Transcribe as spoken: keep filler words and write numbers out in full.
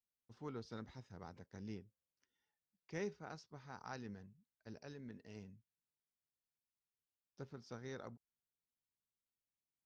طفولة وسنبحثها بعد قليل. كيف أصبح عالمًا؟ العلم من أين؟ طفل صغير أبوه